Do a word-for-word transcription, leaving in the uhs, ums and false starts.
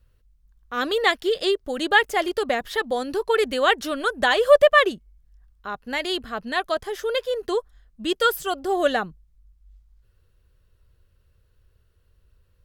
আমি নাকি এই পরিবার চালিত ব্যবসা বন্ধ করে দেওয়ার জন্য দায়ী হতে পারি? আপনার এই ভাবনার কথা শুনে কিন্তু বীতশ্রদ্ধ হলাম।